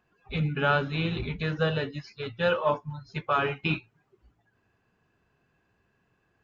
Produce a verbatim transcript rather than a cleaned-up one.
In Brazil, it is the legislature of municipality.